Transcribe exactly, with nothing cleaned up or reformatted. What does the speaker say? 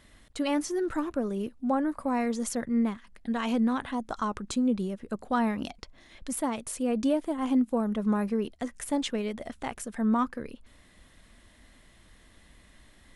To answer them properly, one requires a certain knack, and I had not had the opportunity of acquiring it. Besides, the idea that I had formed of Marguerite accentuated the effects of her mockery.